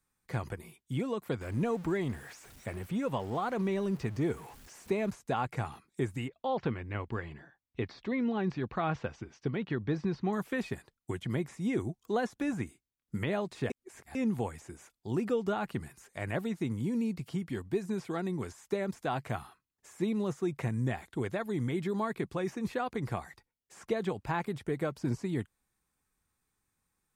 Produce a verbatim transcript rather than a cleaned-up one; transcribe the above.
Company. You look for the no-brainers. And if you have a lot of mailing to do, Stamps dot com is the ultimate no-brainer. It streamlines your processes to make your business more efficient, which makes you less busy. Mail checks, invoices, legal documents, and everything you need to keep your business running with Stamps dot com. Seamlessly connect with every major marketplace and shopping cart. Schedule package pickups and see your